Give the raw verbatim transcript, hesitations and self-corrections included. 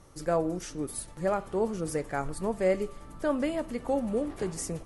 Os gaúchos, o relator José Carlos Novelli, também aplicou multa de cinquenta